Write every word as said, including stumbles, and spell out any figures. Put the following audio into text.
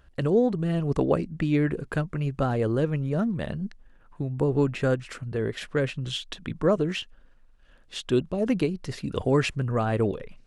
An old man with a white beard accompanied by eleven young men, whom Bobo judged from their expressions to be brothers, stood by the gate to see the horsemen ride away.